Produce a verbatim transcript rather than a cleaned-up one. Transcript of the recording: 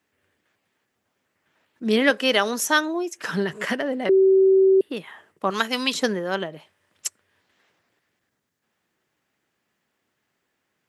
Mirá lo que era, un sándwich con la cara de la por más de un millón de dólares.